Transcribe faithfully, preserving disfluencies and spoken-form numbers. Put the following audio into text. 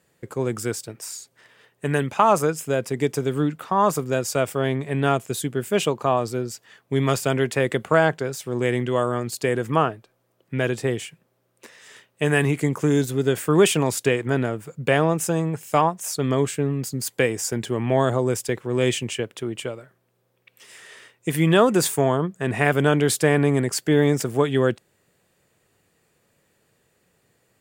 existence, and then posits that to get to the root cause of that suffering and not the superficial causes, we must undertake a practice relating to our own state of mind, meditation. And then he concludes with a fruitional statement of balancing thoughts, emotions, and space into a more holistic relationship to each other. If you know this form and have an understanding and experience of what you are